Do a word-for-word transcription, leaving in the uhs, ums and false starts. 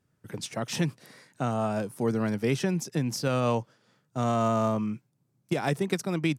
construction uh, for the renovations. And so, um, yeah, I think it's going to be